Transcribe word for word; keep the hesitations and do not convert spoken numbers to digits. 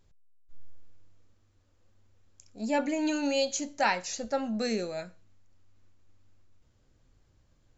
я блин не умею читать что там было